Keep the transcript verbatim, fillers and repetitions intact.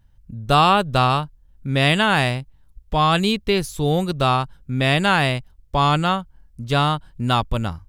दाऽ दा मैह्‌ना ऐ पानी ते सोंग दा मैह्‌ना ऐ पाना जां नापना।